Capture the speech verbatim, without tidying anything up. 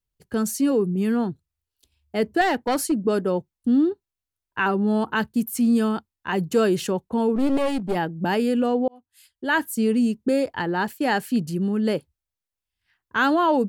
kan sí òmíràn. Ẹ̀tọ́ ẹ̀kọ́ sì gbọdọ̀ kún àwọn akitiyan àjọ ìṣọ̀kan orílẹ̀-èdè àgbáyé lọ́wọ́ láti rí i pé àlàáfíà fìdí múlẹ̀. Àwọn òbí